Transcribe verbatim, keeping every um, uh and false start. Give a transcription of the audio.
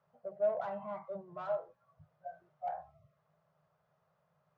The goal I had in mind.